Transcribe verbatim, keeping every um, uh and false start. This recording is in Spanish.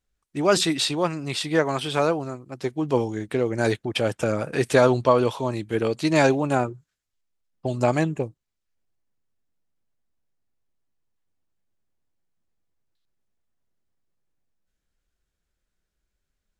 Igual si, si vos ni siquiera conocés al álbum, no, no te culpo porque creo que nadie escucha esta, este álbum Pablo Honey, pero ¿tiene algún fundamento?